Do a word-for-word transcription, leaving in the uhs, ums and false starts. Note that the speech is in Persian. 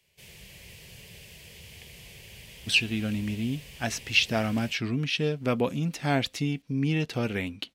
موسیقی ایرانی میری از پیش درآمد شروع میشه و با این ترتیب میره تا رنگ.